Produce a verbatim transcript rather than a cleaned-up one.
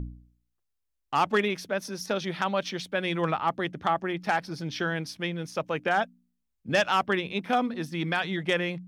Operating expenses tells you how much you're spending in order to operate the property, taxes, insurance, maintenance, stuff like that. Net operating income is the amount you're getting